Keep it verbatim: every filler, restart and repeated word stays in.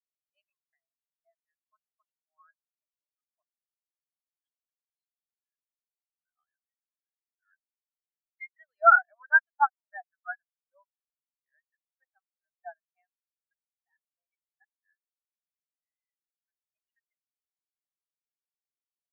saving France and their twenty twenty-four annual report. They really are, and we're not just talking about the run of the mill businesses here. This is a company that's got its hands in some pretty fascinating sectors and pretty intricate businesses.